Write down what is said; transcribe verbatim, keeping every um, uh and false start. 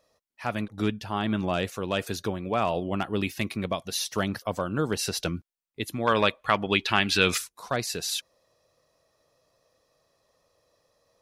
having a good time in life or life is going well, we're not really thinking about the strength of our nervous system. It's more like probably times of crisis.